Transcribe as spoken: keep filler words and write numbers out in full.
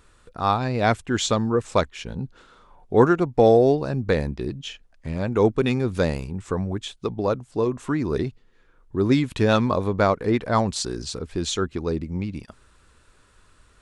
I, after some reflection, ordered a bowl and bandage, and opening a vein from which the blood flowed freely, relieved him of about eight ounces of his circulating medium.